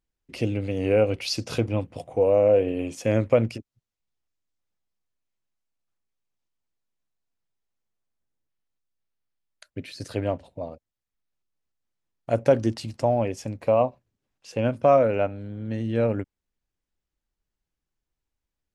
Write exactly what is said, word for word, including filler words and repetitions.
qui est le meilleur et tu sais très bien pourquoi. Et c'est même pas une question. Mais tu sais très bien pourquoi. Attaque des Titans et S N K, c'est même pas la meilleure. Le...